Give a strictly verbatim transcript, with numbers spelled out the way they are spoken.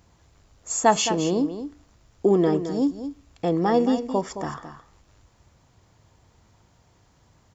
sashimi, unagi, and maili kofta.